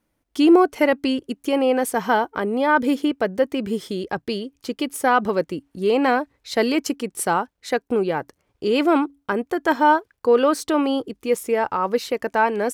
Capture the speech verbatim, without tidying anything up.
कीमोथेरपि इत्यनेन सह अन्याभिः पद्धतिभिः अपि चिकित्सा भवति येन शल्यचिकित्सा शक्नुयात्, एवम् अन्ततः कोलोस्टोमी इत्यस्य आवश्यकता न स्यात्।